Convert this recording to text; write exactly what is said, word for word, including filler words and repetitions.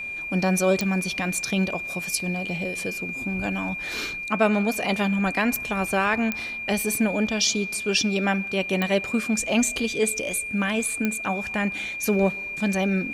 Und dann sollte man sich ganz dringend auch professionelle Hilfe suchen, genau. Aber man muss einfach nochmal ganz klar sagen, es ist ein Unterschied zwischen jemandem, der generell prüfungsängstlich ist, der ist meistens auch dann so von seinem